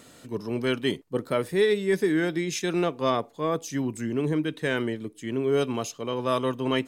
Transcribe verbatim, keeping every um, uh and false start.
gurrun berdi. Bir kafe ýese öýdi iş ýerine gapga, jiwjynyň hem de tämirlikçiniň öz maşgala gyzalardygyny